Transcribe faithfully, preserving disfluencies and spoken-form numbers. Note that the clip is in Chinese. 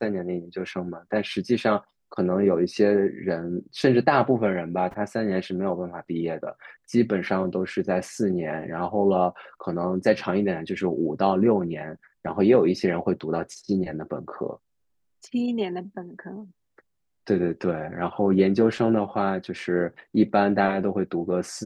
三年的研究生嘛，但实际上可能有一些人，甚至大部分人吧，他三年是没有办法毕业的，基本上都是在四年，然后了可能再长一点就是五到六年，然后也有一些人会读到七年的本科。七年的本科。对对对，然后研究生的话，就是一般大家都会读个四